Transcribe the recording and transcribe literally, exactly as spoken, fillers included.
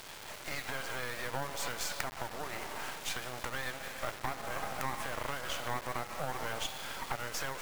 i des de llavors cap avui l'Ajuntament, per banda, no ha fet res, no ha donat ordres als seus